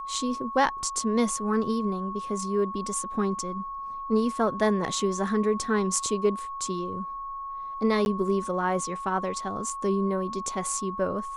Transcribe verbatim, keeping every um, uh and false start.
She wept to miss one evening because you would be disappointed, and you felt then that she was a hundred times too good to you. And now you believe the lies your father tells, though you know he detests you both.